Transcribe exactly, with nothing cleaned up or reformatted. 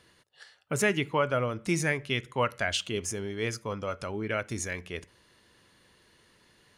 Az egyik oldalon tizenkét kortárs képzőművész gondolta újra a tizenkét